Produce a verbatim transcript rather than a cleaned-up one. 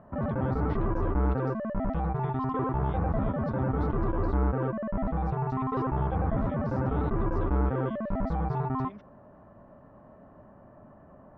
Und die meisten stehen sehr auf das. Dann empfehle ich dir auf jeden Fall unsere Newsletter auszuprobieren mit unseren täglichen Morning Briefings da in der Zelle Daily zu unseren Themen.